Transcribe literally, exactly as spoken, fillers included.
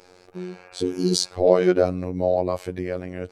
Så I S K har ju den normala fördelningen